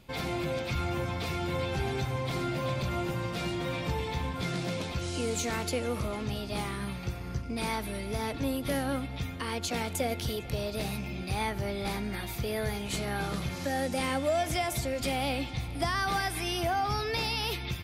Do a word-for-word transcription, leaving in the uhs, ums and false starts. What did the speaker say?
You tried to hold me down, never let me go. I tried to keep it in, never let my feelings show. But that was yesterday, that was the old me.